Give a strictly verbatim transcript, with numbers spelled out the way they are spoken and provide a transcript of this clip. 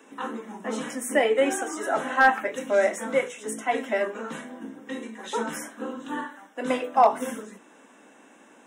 As you can see, these sausages are perfect for it. It's literally just taken oops, the meat off.